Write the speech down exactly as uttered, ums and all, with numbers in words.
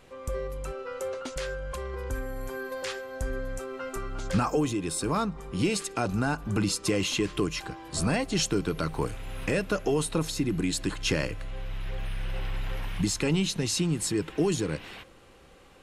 На озере Сыван есть одна блестящая точка. Знаете, что это такое? Это остров серебристых чаек. Бесконечно синий цвет озера